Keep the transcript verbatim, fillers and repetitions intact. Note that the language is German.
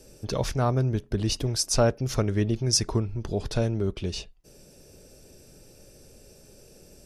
sind Aufnahmen mit Belichtungszeiten von wenigen Sekundenbruchteilen möglich.